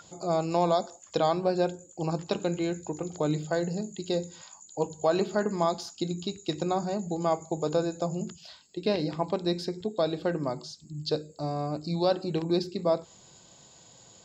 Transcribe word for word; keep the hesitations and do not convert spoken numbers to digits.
नौ लाख तिरानवे हज़ार उनहत्तर कैंडिडेट टोटल क्वालिफाइड है, ठीक है। और क्वालिफाइड मार्क्स के कितना है वो मैं आपको बता देता हूँ, ठीक है। यहाँ पर देख सकते हो qualified marks you R E W S की बात